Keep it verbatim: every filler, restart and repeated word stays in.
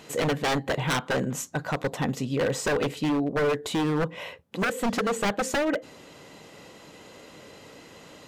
an event that happens a couple times a year. So if you were to listen to this episode